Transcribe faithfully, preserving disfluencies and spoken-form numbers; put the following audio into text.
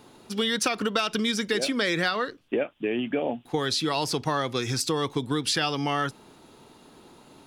when you're talking about the music that yep. you made, Howard. Yeah, there you go. Of course, you're also part of a historical group, Shalimar.